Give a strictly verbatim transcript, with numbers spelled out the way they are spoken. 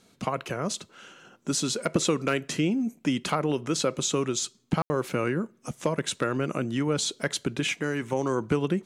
podcast. This is episode nineteen. The title of this episode is Power Failure, a thought experiment on U S expeditionary vulnerability.